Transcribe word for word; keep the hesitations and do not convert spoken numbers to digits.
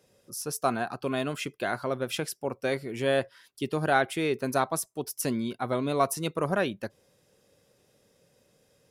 se stane, a to nejenom v šipkách, ale ve všech sportech, že tito hráči ten zápas podcení a velmi lacině prohrají. Tak